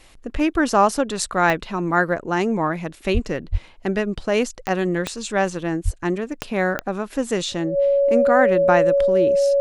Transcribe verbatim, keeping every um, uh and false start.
The papers also described how Margaret Langmore had fainted and been placed at a nurse's residence under the care of a physician and guarded by the police.